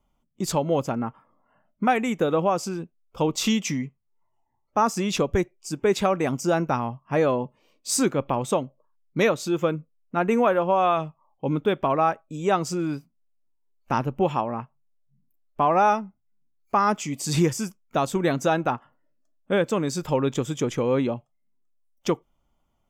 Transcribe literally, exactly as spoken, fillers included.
一筹莫展啊。麦利德的话是投七局八十一球被只被敲两支安打哦，还有四个保送，没有失分。那另外的话，我们对宝拉一样是打得不好啦。宝拉八局只也是打出两支安打，而且重点是投了九十九球而已哦，就